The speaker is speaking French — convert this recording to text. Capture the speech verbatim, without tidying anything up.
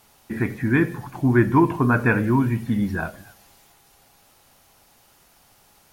Effectué pour trouver d'autres matériaux utilisables.